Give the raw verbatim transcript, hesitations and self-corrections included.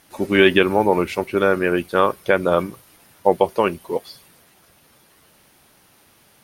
Il courut également dans le championnat américain Can-Am, remportant une course.